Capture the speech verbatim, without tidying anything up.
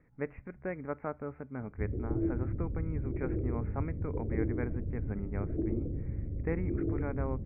Ve čtvrtek dvacátého sedmého května se zastoupení zúčastnilo summitu o biodiverzitě v zemědělství, který uspořádalo